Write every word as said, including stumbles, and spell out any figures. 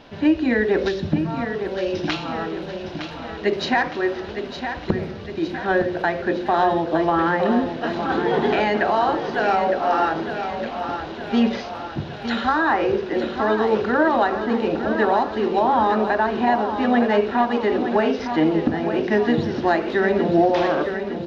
Figured it was figured it was um, the checklist, the checklist, because I could follow the line, and also um, these ties. And for a little girl, I'm thinking, oh, they're awfully long, but I have a feeling they probably didn't waste anything because this is like during the war.